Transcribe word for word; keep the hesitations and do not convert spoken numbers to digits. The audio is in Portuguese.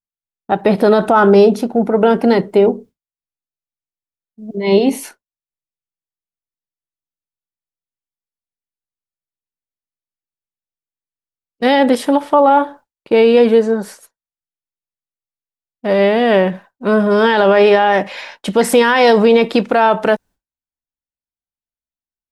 Apertando a tua mente com um problema que não é teu, não é isso? É, deixa ela falar. Que aí às vezes. É. Aham, ela vai. ah, tipo assim, ah, eu vim aqui pra, pra